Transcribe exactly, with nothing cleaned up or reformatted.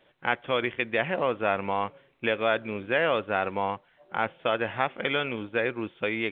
از تاریخ ده آذر ماه لغايت نوزده آذر ماه از ساعت هفت الی نوزده روستایی